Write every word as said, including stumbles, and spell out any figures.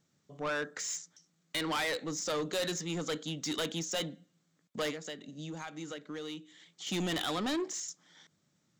works and why it was so good is because, like you do, like you said, like I said, you have these like really human elements